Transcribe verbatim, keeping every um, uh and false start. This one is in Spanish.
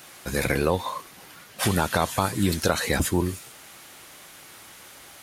de reloj, una capa y un traje azul.